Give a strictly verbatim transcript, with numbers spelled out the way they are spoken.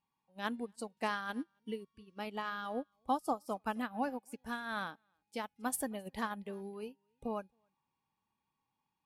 งานบุญสงกรานต์หรือปีใหม่ลาวพ.ศ. สองพันห้าร้อยหกสิบห้าจัดมาเสนอทานโดยพล